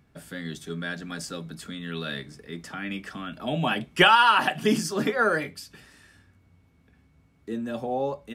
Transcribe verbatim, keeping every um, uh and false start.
my fingers to imagine myself between your legs. A tiny con. Oh my God, these lyrics. In the hole.